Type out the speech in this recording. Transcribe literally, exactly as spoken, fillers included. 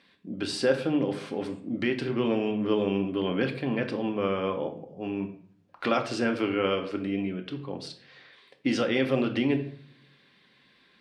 beseffen of, of beter willen, willen, willen werken, net om, uh, om klaar te zijn voor, uh, voor die nieuwe toekomst. Is dat een van de dingen